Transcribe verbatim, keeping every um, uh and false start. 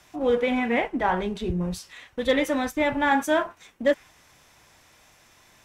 बोलते हैं वह डार्लिंग ड्रीमर्स। तो चलिए समझते हैं अपना आंसर। द